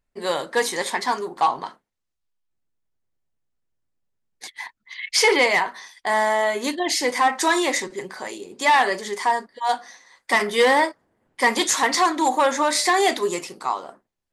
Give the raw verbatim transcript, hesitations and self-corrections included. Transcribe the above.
这个歌曲的传唱度高嘛。是这样，呃，一个是他专业水平可以，第二个就是他的歌感觉感觉传唱度或者说商业度也挺高的。